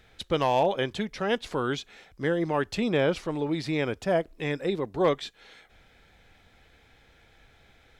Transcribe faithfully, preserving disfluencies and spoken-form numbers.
Spinall, and two transfers, Mary Martinez from Louisiana Tech and Ava Brooks